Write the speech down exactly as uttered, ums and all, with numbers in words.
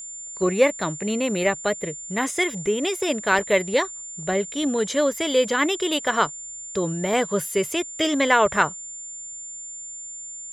Courier company ने मेरा पत्र न सिर्फ देने से इनकार कर दिया बल्कि मुझे उसे ले जाने के लिए कहा तो मैं गुस्से से तिलमिला उठा।